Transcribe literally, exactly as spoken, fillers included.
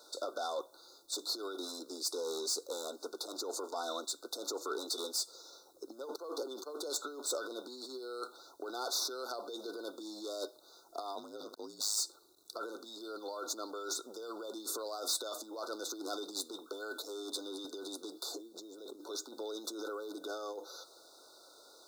about security these days and the potential for violence, the potential for incidents. No protest. I mean, protest groups are going to be here. We're not sure how big they're going to be yet. Um, we know the police are going to be here in large numbers. They're ready for a lot of stuff. You walk down the street now, there's these big barricades and there's, there's these big cages they can push people into that are ready to go.